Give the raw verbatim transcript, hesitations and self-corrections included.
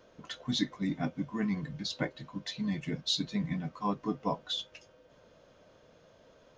Looked quizzically at the grinning, bespectacled teenager sitting in a cardboard box.